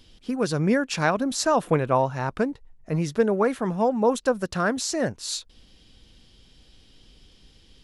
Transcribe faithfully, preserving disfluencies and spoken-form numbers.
He was a mere child himself when it all happened, and he's been away from home most of the time since.